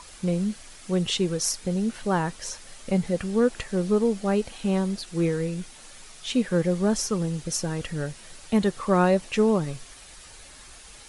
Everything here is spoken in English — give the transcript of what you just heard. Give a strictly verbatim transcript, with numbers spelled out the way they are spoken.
when she was spinning flax and had worked her little white hands weary, she heard a rustling beside her and a cry of joy.